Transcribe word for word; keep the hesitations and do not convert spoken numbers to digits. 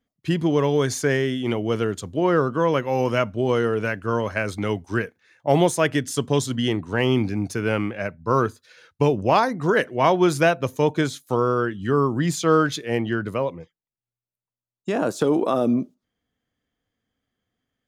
people would always say, you know, whether it's a boy or a girl, like, oh, that boy or that girl has no grit, almost like it's supposed to be ingrained into them at birth. But why grit? Why was that the focus for your research and your development? Yeah. So, um,